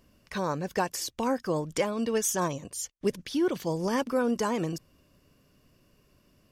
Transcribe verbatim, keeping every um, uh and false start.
Com have got sparkle down to a science with beautiful lab-grown diamonds